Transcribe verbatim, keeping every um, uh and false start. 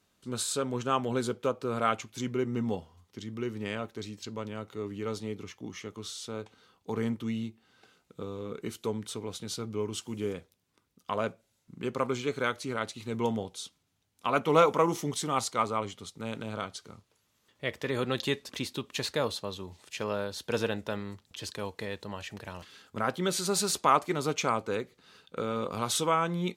jsme se možná mohli zeptat hráčů, kteří byli mimo, kteří byli vně a kteří třeba nějak výrazněji trošku už jako se orientují uh, i v tom, co vlastně se v Bělorusku děje. Ale je pravda, že těch reakcí hráčských nebylo moc. Ale tohle je opravdu funkcionářská záležitost, ne, ne hráčská. Jak tedy hodnotit přístup Českého svazu v čele s prezidentem českého hokeje Tomášem Králem? Vrátíme se zase zpátky na začátek. Hlasování